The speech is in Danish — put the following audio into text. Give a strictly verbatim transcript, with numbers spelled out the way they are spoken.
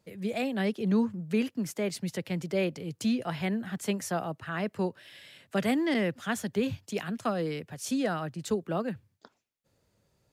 Vi aner ikke endnu, hvilken statsministerkandidat de og han har tænkt sig at pege på. Hvordan presser det de andre partier og de to blokke?